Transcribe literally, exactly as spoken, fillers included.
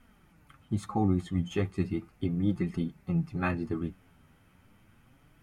His colleagues rejected it immediately and demanded a retraction.